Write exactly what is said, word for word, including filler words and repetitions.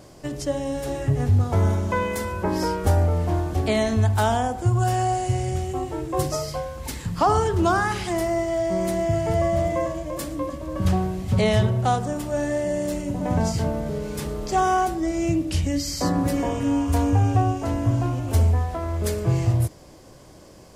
In other words, hold my hand. In other words, darling, kiss me.